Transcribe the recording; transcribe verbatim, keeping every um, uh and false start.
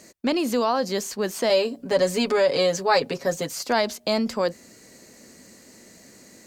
Many zoologists would say that a zebra is white because its stripes end towards